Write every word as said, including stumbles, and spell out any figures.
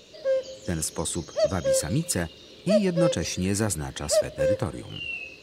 W ten sposób wabi samicę i jednocześnie zaznacza swe terytorium.